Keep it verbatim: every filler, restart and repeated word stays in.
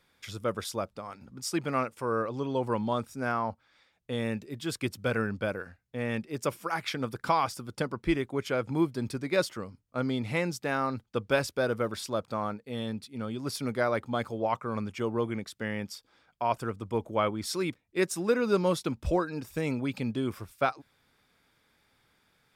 I've ever slept on. I've been sleeping on it for a little over a month now, and it just gets better and better. And it's a fraction of the cost of a Tempur-Pedic, which I've moved into the guest room. I mean, hands down, the best bed I've ever slept on. And, you know, you listen to a guy like Michael Walker on the Joe Rogan Experience, author of the book Why We Sleep. It's literally the most important thing we can do for fat